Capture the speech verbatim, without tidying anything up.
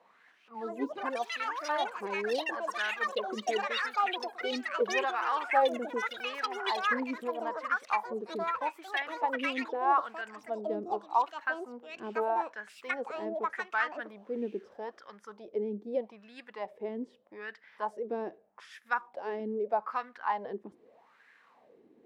Musik kann auf jeden Fall heilen, also da würde ich auf jeden Fall definitiv gehen. Ich würde aber auch sagen, dass das Leben als Musikerin natürlich auch ein bisschen stressig sein kann hier und da und dann muss man wieder auch aufpassen, aber das Ding ist einfach, sobald man die Bühne betritt und so die Energie und die Liebe der Fans spürt, das überschwappt einen, überkommt einen einfach